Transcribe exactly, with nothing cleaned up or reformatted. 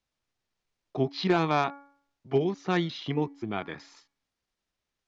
こちらは防災下妻です。